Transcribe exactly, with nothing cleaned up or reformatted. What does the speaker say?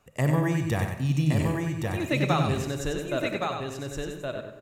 Emory dot e d u. Emory dot e d u. You think about businesses. You think about businesses that are